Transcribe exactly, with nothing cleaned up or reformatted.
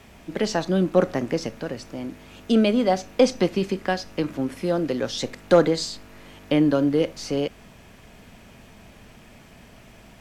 empresas, no importa en qué sector estén, y medidas específicas en función de los sectores en donde se